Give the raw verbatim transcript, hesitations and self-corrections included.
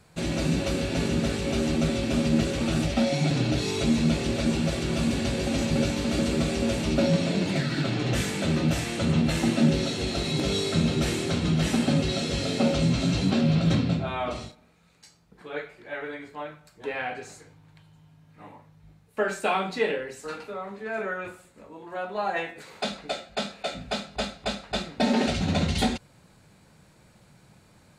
Fine? Yeah. yeah, just no more. First song jitters. First song jitters. That little red light.